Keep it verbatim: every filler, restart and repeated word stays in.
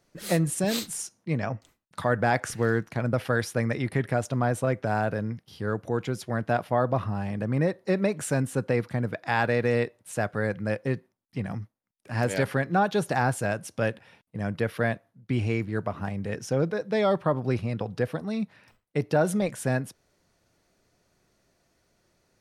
And since, you know, card backs were kind of the first thing that you could customize like that, and hero portraits weren't that far behind, I mean, it it makes sense that they've kind of added it separate, and that it, you know, has yeah. different, not just assets, but, you know, different behavior behind it. So th- they are probably handled differently. It does make sense.